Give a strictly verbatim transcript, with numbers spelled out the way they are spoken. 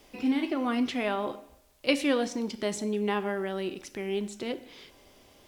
Connecticut Wine Trail, if you're listening to this and you've never really experienced it,